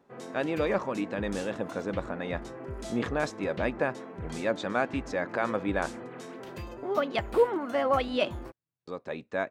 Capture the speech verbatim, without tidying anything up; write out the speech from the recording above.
אני לא יכול להתעלם מרכב כזה בחנייה. נכנסתי הביתה ומיד שמעתי צעקה מבהילה. לא יקום ולא יהיה. זאת הייתה